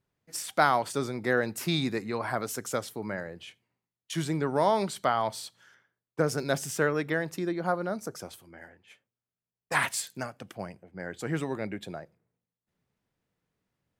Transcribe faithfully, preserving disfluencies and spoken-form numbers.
spouse doesn't guarantee that you'll have a successful marriage. Choosing the wrong spouse doesn't necessarily guarantee that you'll have an unsuccessful marriage. That's not the point of marriage. So here's what we're going to do tonight.